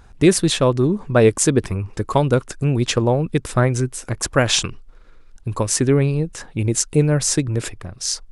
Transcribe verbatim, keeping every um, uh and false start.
This we shall do by exhibiting the conduct in which alone it finds its expression, and considering it in its inner significance.